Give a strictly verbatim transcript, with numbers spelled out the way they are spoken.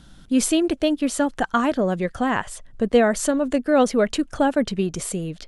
You seem to think yourself the idol of your class, but there are some of the girls who are too clever to be deceived.